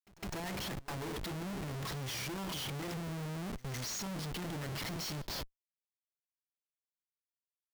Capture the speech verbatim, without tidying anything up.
Tacle a obtenu le prix Georges Lernini du syndicat de la critique.